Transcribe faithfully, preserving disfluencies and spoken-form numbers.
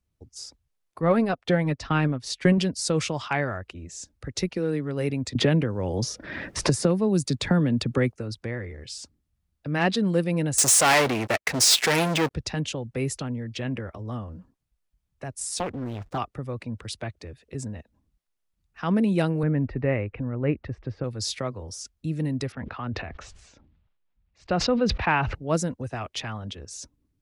Growing up during a time of stringent social hierarchies, particularly relating to gender roles, Stasova was determined to break those barriers. Imagine living in a society that constrained your potential based on your gender alone. That's certainly a thought-provoking perspective, isn't it? How many young women today can relate to Stasova's struggles, even in different contexts? Stasova's path wasn't without challenges.